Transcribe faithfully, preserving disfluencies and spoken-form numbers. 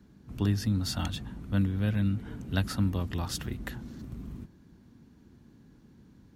Pleasing massage when we were in Luxembourg last week.